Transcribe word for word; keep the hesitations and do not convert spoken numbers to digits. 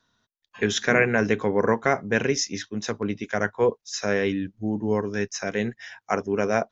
Euskararen aldeko borroka, berriz, Hizkuntza Politikarako Sailburuordetzaren ardura da, berriro.